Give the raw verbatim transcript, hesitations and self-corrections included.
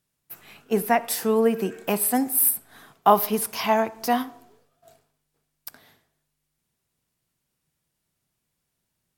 Is that truly the essence of his character?